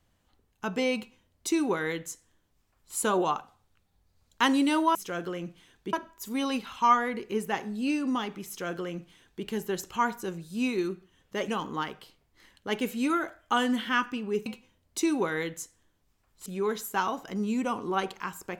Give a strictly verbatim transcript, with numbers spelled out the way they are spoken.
A big two words, so what? And you know what? Struggling. What's really hard is that you might be struggling because there's parts of you that you don't like. Like if you're unhappy with two words, yourself, and you don't like aspects